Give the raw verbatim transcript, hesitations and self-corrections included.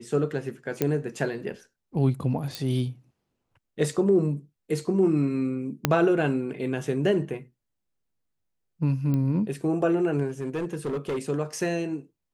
solo clasificaciones de Challengers. Uy, ¿cómo así? Es como un, es como un Valorant en ascendente. Ujú. Es como un Valorant en ascendente, solo que ahí solo acceden